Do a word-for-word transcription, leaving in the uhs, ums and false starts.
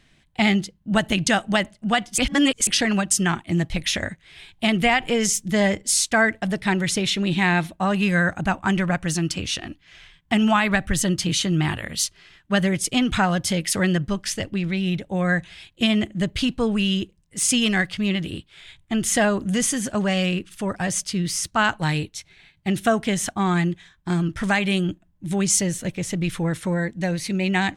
and what they don't, what what's in the picture and what's not in the picture. And that is the start of the conversation we have all year about underrepresentation and why representation matters, whether it's in politics or in the books that we read or in the people we see in our community. And so this is a way for us to spotlight and focus on um, providing voices, like I said before, for those who may not